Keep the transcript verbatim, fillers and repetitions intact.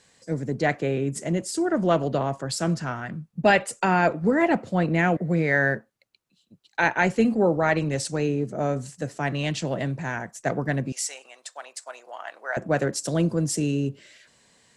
over the decades, and it's sort of leveled off for some time. But uh, we're at a point now where I, I think we're riding this wave of the financial impact that we're going to be seeing in twenty twenty-one, where whether it's delinquency,